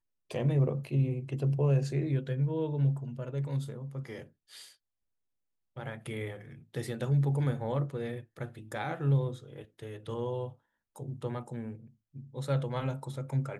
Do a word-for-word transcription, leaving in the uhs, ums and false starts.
¿Qué, mi bro? ¿Qué, qué te puedo decir? Yo tengo como que un par de consejos para que, para que te sientas un poco mejor, puedes practicarlos, este, todo con- toma con, o sea, toma las cosas con calma.